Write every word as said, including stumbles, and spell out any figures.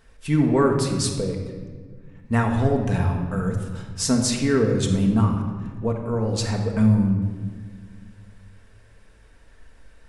Few words he spake. Now hold thou, earth, since heroes may not what earls have owned.